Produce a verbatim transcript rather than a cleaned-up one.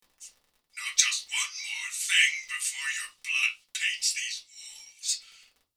Now just one more thing before your blood paints these walls.